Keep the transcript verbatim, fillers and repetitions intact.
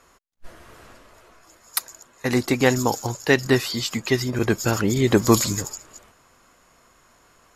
Elle est également en tête d'affiche du Casino de Paris et de Bobino.